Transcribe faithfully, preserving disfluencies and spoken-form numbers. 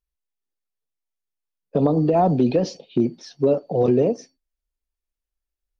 Among their biggest hits were Always?